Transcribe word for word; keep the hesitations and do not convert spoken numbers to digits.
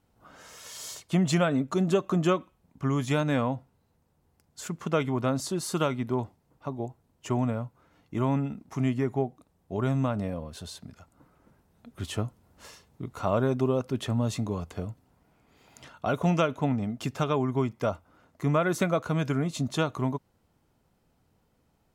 김진아님, 끈적끈적 블루지하네요. 슬프다기보단 쓸쓸하기도 하고 좋으네요. 이런 분위기의 곡 오랜만이에요. 하셨습니다. 그렇죠? 가을에 돌아 또 제맛인 것 같아요. 알콩달콩님, 기타가 울고 있다. 그 말을 생각하며 들으니 진짜 그런 것